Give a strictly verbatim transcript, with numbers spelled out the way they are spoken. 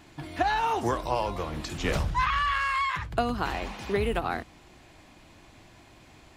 Help! We're all going to jail. Oh, hi. Rated R.